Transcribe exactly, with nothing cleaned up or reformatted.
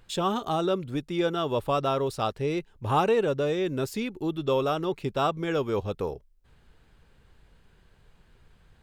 શાહ આલમ દ્વિતીયના વફાદારો સાથે ભારે હૃદયે નસીબ ઉદ દૌલાનો ખિતાબ મેળવ્યો હતો.